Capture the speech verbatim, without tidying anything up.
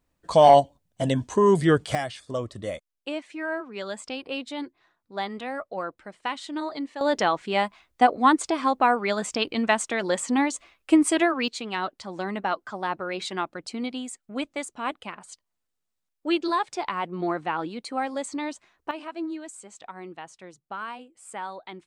Call and improve your cash flow today. If you're a real estate agent, lender, or professional in Philadelphia that wants to help our real estate investor listeners, consider reaching out to learn about collaboration opportunities with this podcast. We'd love to add more value to our listeners by having you assist our investors buy, sell, and